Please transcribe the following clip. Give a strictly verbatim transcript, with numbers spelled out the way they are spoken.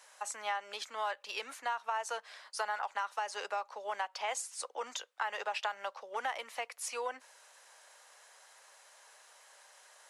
lassen ja nicht nur die Impfnachweise, sondern auch Nachweise über Corona-Tests und eine überstandene Corona-Infektion.